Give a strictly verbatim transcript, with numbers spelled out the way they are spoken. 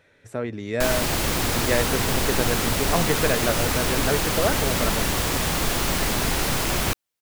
estabilidad, y ya después como que de repente, aunque espera, ¿la, la, la, la viste toda como para mostrar?